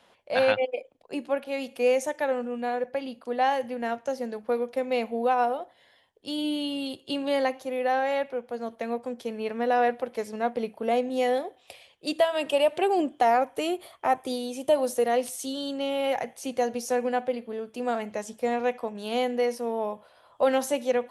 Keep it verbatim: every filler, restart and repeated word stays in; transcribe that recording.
Eh, Ajá. y porque vi que sacaron una película de una adaptación de un juego que me he jugado y, y me la quiero ir a ver, pero pues no tengo con quién irmela a ver porque es una película de miedo. Y también quería preguntarte a ti si te gusta ir al cine, a- si te has visto alguna película últimamente, así que me recomiendes o, o no sé, quiero